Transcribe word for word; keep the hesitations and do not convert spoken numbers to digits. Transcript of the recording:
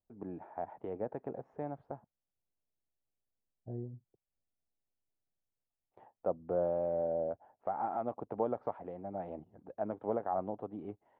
باحتياجاتك الأساسية نفسها. ايوه. طب آه، فانا كنت بقول لك صح، لان انا يعني انا كنت بقول لك على النقطه دي ايه،